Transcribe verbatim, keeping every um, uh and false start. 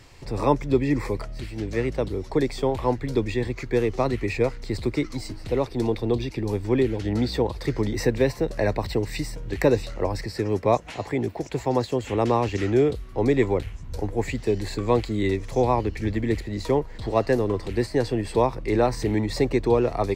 Rempli d'objets loufoques. C'est une véritable collection remplie d'objets récupérés par des pêcheurs qui est stockée ici. C'est alors qu'il nous montre un objet qu'il aurait volé lors d'une mission à Tripoli. Et cette veste, elle appartient au fils de Kadhafi. Alors est-ce que c'est vrai ou pas? Après une courte formation sur l'amarrage et les nœuds, on met les voiles. On profite de ce vent qui est trop rare depuis le début de l'expédition pour atteindre notre destination du soir. Et là, c'est menu cinq étoiles avec